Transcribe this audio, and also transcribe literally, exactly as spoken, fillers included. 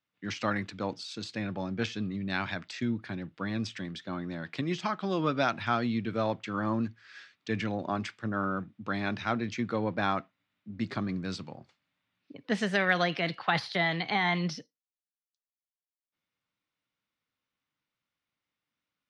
you're starting to build Sustainable Ambition. You now have two kind of brand streams going there. Can you talk a little bit about how you developed your own digital entrepreneur brand? How did you go about becoming visible? This is a really good question. And